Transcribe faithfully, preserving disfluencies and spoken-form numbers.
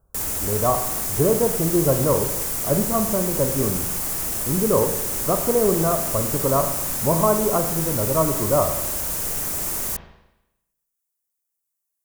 లేదా గ్రేటర్ చండీగఢ్లో అధికాంశాన్ని కలిగి ఉంది. ఇందులో ప్రక్కనే ఉన్న పంచకుల, మొహాలీ ఆశ్రిత నగరాలు కూడా